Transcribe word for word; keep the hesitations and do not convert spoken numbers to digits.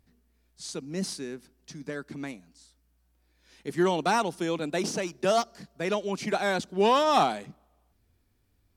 submissive to their commands. If you're on a battlefield and they say duck, they don't want you to ask, why?